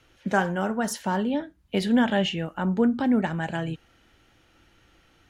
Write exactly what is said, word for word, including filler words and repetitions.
Del Nord Westfàlia és una regió amb un panorama religiós.